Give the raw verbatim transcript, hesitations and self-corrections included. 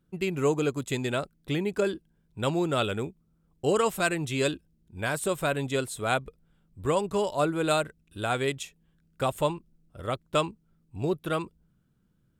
nineteen రోగులకు చెందిన clinical నమూనాలను ఓరోఫారింజియల్, నాసోఫారింజియల్ స్వాబ్, బ్రోంఖోఅల్వోలార్ లావేజ్, కఫం, రక్తం, మూత్రం,